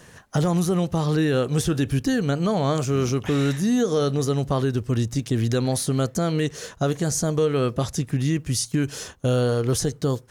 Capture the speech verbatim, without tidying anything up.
Alors nous allons parler, euh, monsieur le député, maintenant, hein, je, je peux le dire, euh, nous allons parler de politique évidemment ce matin, mais avec un symbole particulier puisque euh, le secteur